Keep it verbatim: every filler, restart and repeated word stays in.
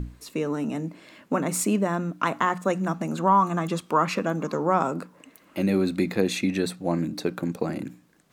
feeling. And when I see them, I act like nothing's wrong and I just brush it under the rug. And it was because she just wanted to complain.